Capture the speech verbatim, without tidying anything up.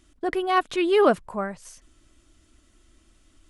Looking after you, of course.